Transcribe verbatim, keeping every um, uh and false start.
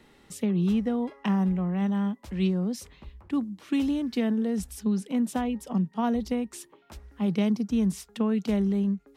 Cerrido and Lorena Rios, two brilliant journalists whose insights on politics, identity, and storytelling